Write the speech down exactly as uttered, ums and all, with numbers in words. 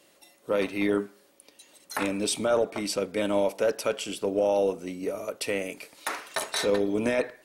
right here, and this metal piece I've bent off, that touches the wall of the uh, tank. So when that